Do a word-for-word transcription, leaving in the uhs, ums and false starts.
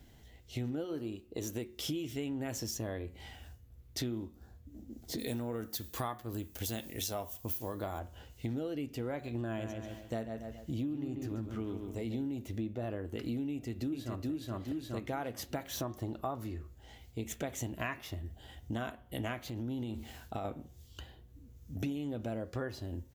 Humility is the key thing necessary to, to in order to properly present yourself before God. Humility to recognize that, that you need to improve, that you need to be better, that you need to do something, do something, that God expects something of you. He expects an action, not an action meaning uh, being a better person,